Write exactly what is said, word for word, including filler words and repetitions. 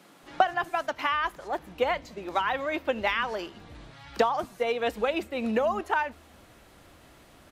But enough about the past, let's get to the rivalry finale. Dalton Davis wasting no time